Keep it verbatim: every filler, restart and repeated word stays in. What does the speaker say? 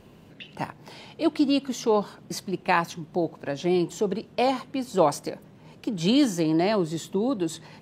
Tá. Eu queria que o senhor explicasse um pouco para a gente sobre herpes zoster, que dizem, né, os estudos,